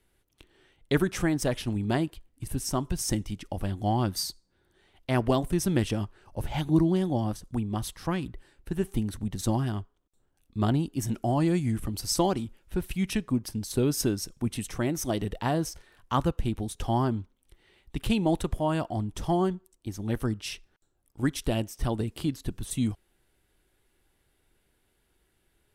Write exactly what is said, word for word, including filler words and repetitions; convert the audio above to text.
Every transaction we make is for some percentage of our lives. Our wealth is a measure of how little our lives we must trade for the things we desire. Money is an I O U from society for future goods and services, which is translated as other people's time. The key multiplier on time is leverage. Rich dads tell their kids to pursue